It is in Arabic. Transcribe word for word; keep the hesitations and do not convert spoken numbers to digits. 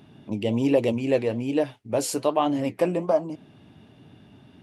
جميلة جميلة جميلة، بس طبعا هنتكلم بقى ان